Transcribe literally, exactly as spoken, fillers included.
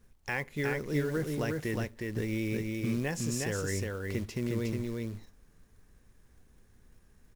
accurately, accurately reflected, reflected the, the necessary, necessary continuing, continuing